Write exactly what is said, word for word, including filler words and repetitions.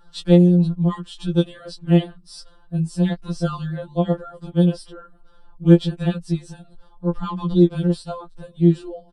Shand marched to the nearest manse, and sacked the cellar and larder of the minister, which at that season were probably better stocked than usual.